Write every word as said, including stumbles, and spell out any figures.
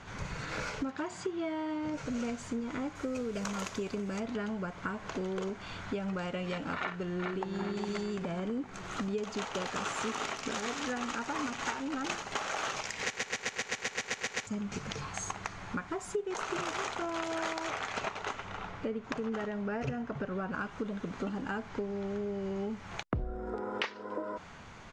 Makasih ya pendasinya, aku udah mau kirim barang buat aku, yang barang yang aku beli, dan dia juga kasih barang apa makanan. Dan kita kasih. Makasih Desti Moto, udah dikirim barang-barang keperluan aku dan kebutuhan aku.